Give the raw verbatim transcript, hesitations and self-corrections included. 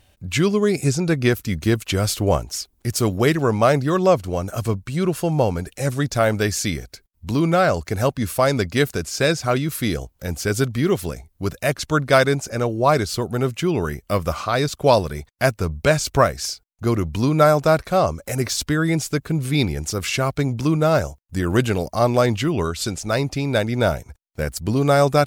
Jewelry isn't a gift you give just once. It's a way to remind your loved one of a beautiful moment every time they see it. Blue Nile can help you find the gift that says how you feel and says it beautifully, with expert guidance and a wide assortment of jewelry of the highest quality at the best price. Go to Blue Nile dot com and experience the convenience of shopping Blue Nile, the original online jeweler since nineteen ninety-nine. That's Blue Nile dot